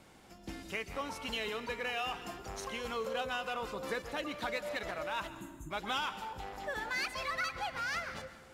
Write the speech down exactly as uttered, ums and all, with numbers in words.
結婚式には呼んでくれよ。地球の裏側だろうと絶対に駆けつけるからな。クマクマ。クマシロだってば。